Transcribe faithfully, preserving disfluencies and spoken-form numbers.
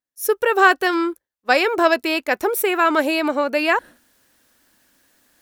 सुप्रभातम्, वयं भवते कथं सेवामहे, महोदय?